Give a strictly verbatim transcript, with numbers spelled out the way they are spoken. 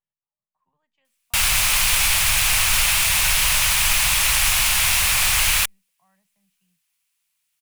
Coolidge's artist-in-chief